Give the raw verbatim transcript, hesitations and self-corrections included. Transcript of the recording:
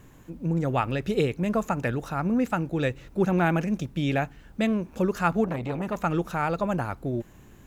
มึงอย่าหวังเลยพี่เอกแม่งก็ฟังแต่ลูกค้ามึงไม่ฟังกูเลยกูทำงานมาตั้งกี่ปีแล้วแม่งพอลูกค้าพูดหน่อยเดียวแม่งก็ฟังลูกค้าแล้วก็มาด่ากู